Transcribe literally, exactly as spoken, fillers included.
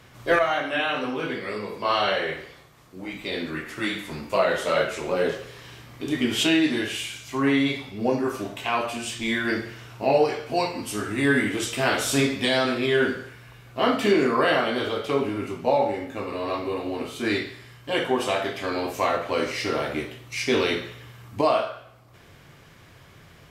Here I am now in the living room of my weekend retreat from Fireside Chalets. As you can see, there's three wonderful couches here, and all the appointments are here. You just kind of sink down in here. And I'm tuning around, and as I told you, there's a ball game coming on I'm going to want to see. And of course, I could turn on the fireplace should I get chilly. But